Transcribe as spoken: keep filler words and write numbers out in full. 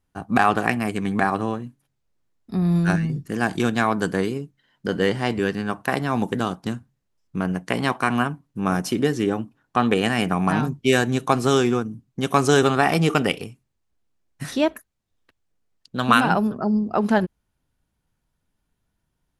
À, bào được anh này thì mình bào thôi. Đấy, Ừm. thế là yêu nhau đợt đấy. Đợt đấy hai đứa thì nó cãi nhau một cái đợt nhá, mà nó cãi nhau căng lắm, mà chị biết gì không, con bé này nó mắng con Sao? kia như con dơi luôn, như con dơi con vẽ như con đẻ. Khiếp. Nó Thế mà mắng. ông ông ông thần